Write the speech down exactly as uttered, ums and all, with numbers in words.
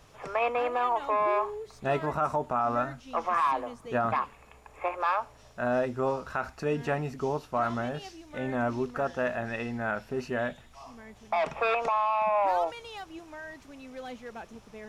Meenemen of... Uh... Nee, ik wil graag ophalen. Overhalen? Ja. Ja. Zeg maar. Uh, ik wil graag twee Chinese Gold Farmers, één uh, woodcutter en één uh, visser. Uh, twee maal.